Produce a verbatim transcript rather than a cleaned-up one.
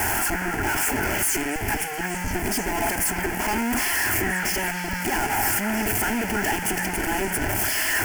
Ziel, also wie ich überhaupt dazu gekommen und ähm, ja, wie fand ich eigentlich diese Reise.